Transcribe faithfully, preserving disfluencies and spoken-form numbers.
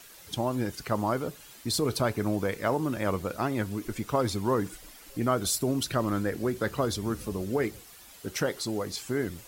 time you have to come over, you're sort of taking all that element out of it, aren't you? If you close the roof, you know the storm's coming in that week, they close the roof for the week, the track's always firm.